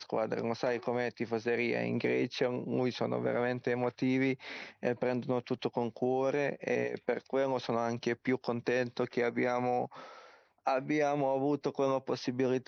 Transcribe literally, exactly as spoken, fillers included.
squadre, non sai com'è tifoseria in Grecia, lui sono veramente emotivi e prendono tutto con cuore, e per quello sono anche più contento che abbiamo abbiamo avuto quella possibilità